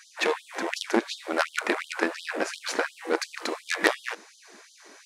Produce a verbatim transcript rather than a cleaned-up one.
ትምህርቶች ምናልባት የበለጠ እነዚህ ይመስላል። በጥቂቱ